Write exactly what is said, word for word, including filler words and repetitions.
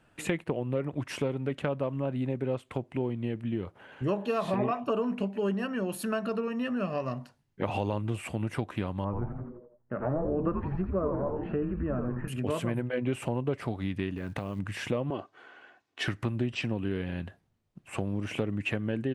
de onların uçlarındaki adamlar yine biraz toplu oynayabiliyor. Yok ya, Şey, Haaland var oğlum, toplu oynayamıyor. Osimhen kadar oynayamıyor Haaland. ya Haaland'ın sonu çok iyi ama abi. Ya ama o da fizik var. Şey gibi yani, öküz gibi adam. Osimhen'in bence sonu da çok iyi değil yani. Tamam güçlü ama çırpındığı için oluyor yani. Son vuruşları mükemmel değil.